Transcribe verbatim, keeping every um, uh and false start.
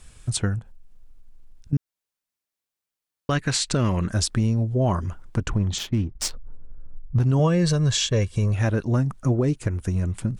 answered, like a stone as being warm between sheets. The noise and the shaking had at length awakened the infant,